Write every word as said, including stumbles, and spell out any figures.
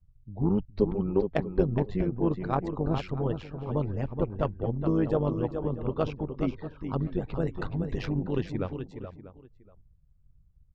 গুরুত্বপূর্ণ একটা নথির উপর কাজ করার সময় আমার ল্যাপটপটা বন্ধ হয়ে যাওয়ার লক্ষণ প্রকাশ করতেই আমি তো একেবারে ঘামতে শুরু করেছিলাম।